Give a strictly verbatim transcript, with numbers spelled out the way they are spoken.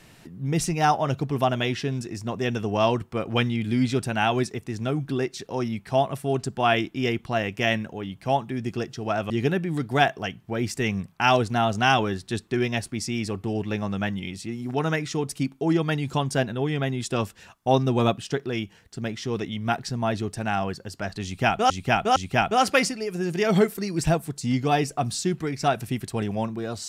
Missing out on a couple of animations is not the end of the world, but when you lose your ten hours, if there's no glitch or you can't afford to buy E A Play again, or you can't do the glitch or whatever, you're going to be regret like wasting hours and hours and hours just doing S B Cs or dawdling on the menus. You, you want to make sure to keep all your menu content and all your menu stuff on the web app strictly to make sure that you maximize your ten hours as best as you can. As you can. As you can. But that's basically it for this video. Hopefully it was helpful to you guys. I'm super excited for FIFA twenty-one. We are